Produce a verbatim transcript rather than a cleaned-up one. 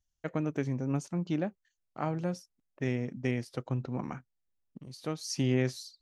Ya cuando te sientas más tranquila, hablas de, de esto con tu mamá. ¿Listo? Si es